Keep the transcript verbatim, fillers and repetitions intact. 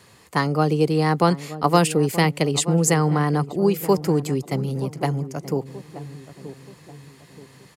Tán galériában a Varsói Felkelés Múzeumának új fotógyűjteményét bemutató